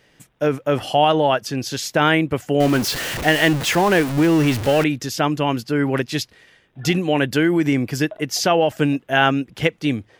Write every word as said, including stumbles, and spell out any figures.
Of, of highlights and sustained performance and, and trying to will his body to sometimes do what it just didn't want to do with him because it, it so often um, kept him